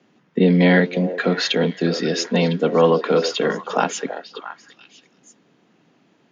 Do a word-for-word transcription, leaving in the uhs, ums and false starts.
The American coaster enthusiast named the roller coaster "Classic".